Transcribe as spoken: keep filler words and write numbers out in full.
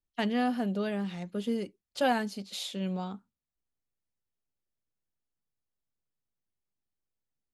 反正很多人还不是照样去吃吗？